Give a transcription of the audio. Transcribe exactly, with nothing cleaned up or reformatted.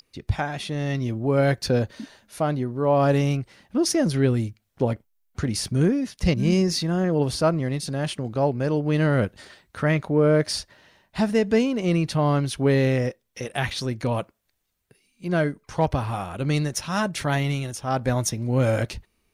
your passion, your work to fund your writing. It all sounds really like pretty smooth. Ten years, you know, all of a sudden you're an international gold medal winner at Crankworx. Have there been any times where it actually got, you know, proper hard? I mean, it's hard training and it's hard balancing work.